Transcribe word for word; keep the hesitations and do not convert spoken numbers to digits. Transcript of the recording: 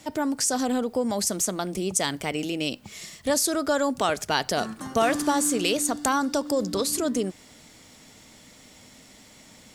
प्रमुख शहरहरूको मौसम सम्बन्धी जानकारी लिने र सुरु गरौं पर्थबाट। पर्थवासीले सप्ताहन्तको दोस्रो दिन